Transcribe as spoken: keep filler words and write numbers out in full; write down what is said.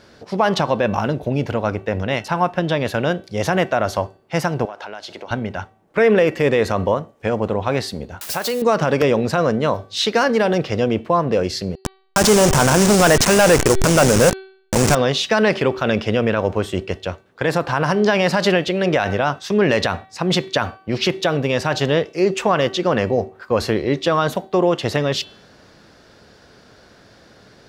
후반 작업에 많은 공이 들어가기 때문에 상업 현장에서는 예산에 따라서 해상도가 달라지기도 합니다. 프레임 레이트에 대해서 한번 배워보도록 하겠습니다. 사진과 다르게 영상은요, 시간이라는 개념이 포함되어 있습니다. 사진은 단 한순간의 찰나를 기록한다면은 영상은 시간을 기록하는 개념이라고 볼 수 있겠죠. 그래서 단 한 장의 사진을 찍는 게 아니라 이십사 장, 삼십 장, 육십 장 등의 사진을 일 초 안에 찍어내고 그것을 일정한 속도로 재생을 시...